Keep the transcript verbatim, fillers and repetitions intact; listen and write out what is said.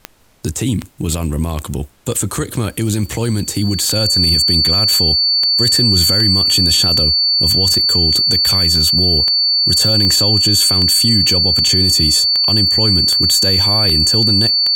The team was unremarkable, but for Crickmer it was employment he would certainly have been glad for. Britain was very much in the shadow of what it called the Kaiser's War. Returning soldiers found few job opportunities. Unemployment would stay high until the next